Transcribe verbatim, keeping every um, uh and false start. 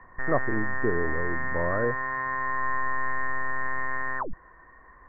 Nothing doing, old boy.